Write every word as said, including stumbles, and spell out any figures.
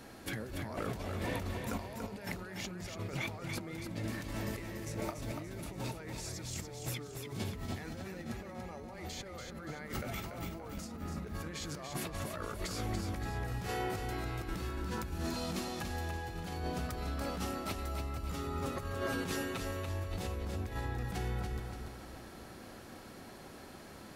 Harry Potter. All the decorations up at Hogsmeade. It is a beautiful place to stroll through. And then they put on a light show every night at Hogwarts that finishes off with fireworks.